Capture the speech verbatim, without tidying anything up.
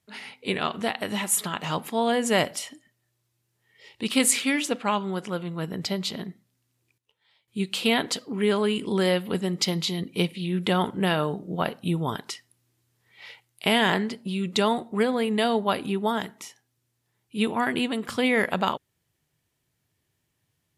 You know, that that's not helpful, is it? Because here's the problem with living with intention. You can't really live with intention if you don't know what you want. And you don't really know what you want. You aren't even clear about